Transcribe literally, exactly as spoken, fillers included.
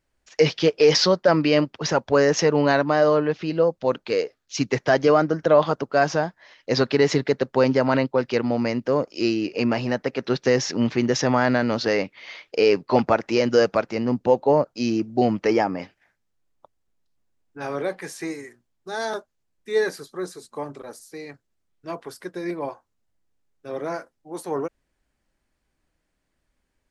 Es que eso también, o sea, puede ser un arma de doble filo porque si te estás llevando el trabajo a tu casa, eso quiere decir que te pueden llamar en cualquier momento y e imagínate que tú estés un fin de semana, no sé, eh, compartiendo, departiendo un poco y boom, te llamen. La verdad que sí. Ah, tiene sus pros y sus contras, sí. No, pues, ¿qué te digo? La verdad, gusto volver.